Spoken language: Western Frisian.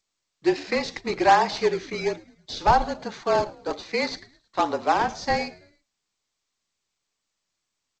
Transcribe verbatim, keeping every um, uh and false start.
De fiskmigrasjerivier soarget erfoar dat fisk fan de Waadszee